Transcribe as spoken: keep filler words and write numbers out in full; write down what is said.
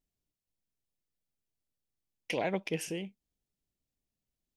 Claro que sí.